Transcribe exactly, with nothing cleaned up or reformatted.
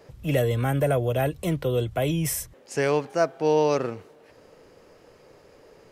y la demanda laboral en todo el país. Se opta por